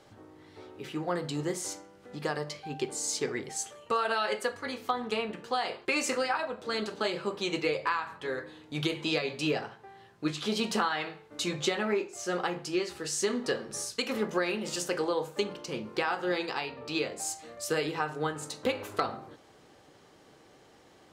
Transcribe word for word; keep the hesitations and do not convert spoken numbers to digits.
If you want to do this, you gotta take it seriously. But uh, it's a pretty fun game to play. Basically, I would plan to play Hooky the day after you get the idea, which gives you time to generate some ideas for symptoms. Think of your brain as just like a little think tank, gathering ideas, so that you have ones to pick from.